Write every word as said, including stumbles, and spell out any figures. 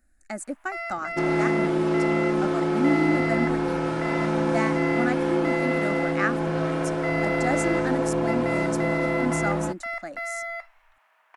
as if I thought that night of a windy November evening that, when I came to think it over afterwards, a dozen unexplained things would put themselves into place.